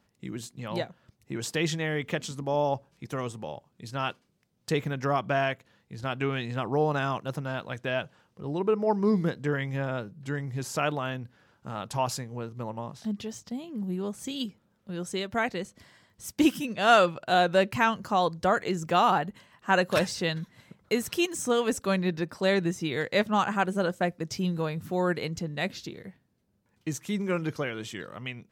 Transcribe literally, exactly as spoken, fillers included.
He was, you know, yeah. he was stationary, catches the ball, he throws the ball. He's not taking a drop back. He's not doing, he's not rolling out, nothing that like that. But a little bit more movement during uh, during his sideline uh, tossing with Miller Moss. Interesting. We will see. We will see at practice. Speaking of, uh, the account called Dart is God had a question. Is Kedon Slovis going to declare this year? If not, how does that affect the team going forward into next year? Is Kedon going to declare this year? I mean,